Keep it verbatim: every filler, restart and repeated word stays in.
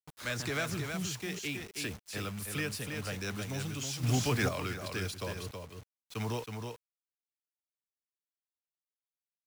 Man skal i hvert fald huske én ting, eller flere ting omkring det. Hvis nogen, du snupper dit afløb, hvis det er stoppet, så må du